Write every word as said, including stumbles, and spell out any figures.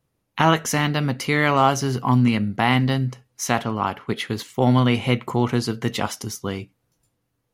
Alexander materializes on the abandoned satellite which was formerly headquarters of the Justice League.